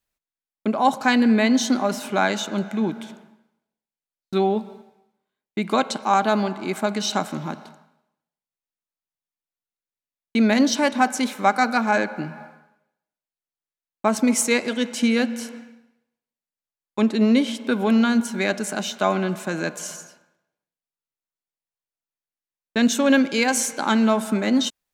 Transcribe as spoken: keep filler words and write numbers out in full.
und auch keine Menschen aus Fleisch und Blut, so wie Gott Adam und Eva geschaffen hat. Die Menschheit hat sich wacker gehalten, was mich sehr irritiert und in nicht bewundernswertes Erstaunen versetzt. Denn schon im ersten Anlauf Mensch